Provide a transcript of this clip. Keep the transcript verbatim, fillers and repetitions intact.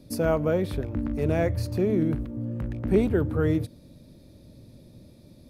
salvation. In Acts two, Peter preached